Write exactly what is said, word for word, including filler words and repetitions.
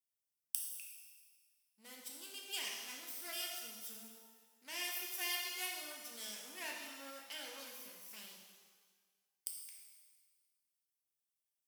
Nantwinini bi a n'ahofra yɛ tuntum na fitaa deda ho gyina nwura bi mu ɛwɔ mfimfini.